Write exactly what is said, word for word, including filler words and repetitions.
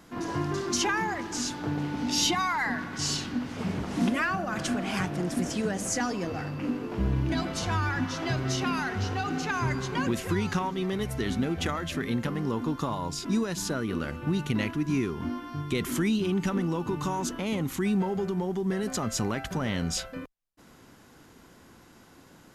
Church! Church! Now watch what happens with U S Cellular. No charge, no charge, no charge, no With free Call Me Minutes, there's no charge for incoming local calls. U S Cellular, we connect with you. Get free incoming local calls and free mobile-to-mobile minutes on select plans.